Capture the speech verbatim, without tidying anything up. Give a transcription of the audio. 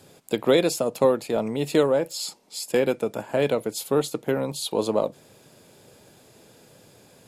The greatest authority on meteorites stated that the height of its first appearance was about